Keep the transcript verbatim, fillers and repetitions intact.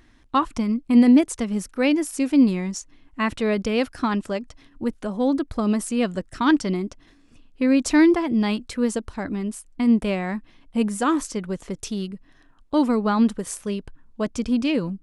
Often, in the midst of his greatest souvenirs, after a day of conflict with the whole diplomacy of the continent, he returned at night to his apartments, and there, exhausted with fatigue, overwhelmed with sleep, what did he do?